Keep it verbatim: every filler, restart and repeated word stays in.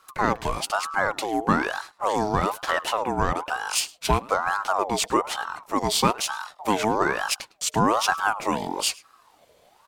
Podcast is brought to you by We Love Tips and Eroticas. Check the link in the description for the sexy, visualized stories of your dreams.